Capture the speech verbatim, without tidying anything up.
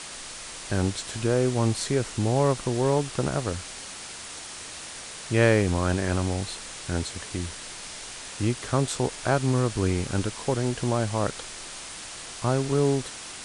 and today one seeth more of the world than ever. Yea, mine animals, answered he, ye counsel admirably and according to my heart. I willed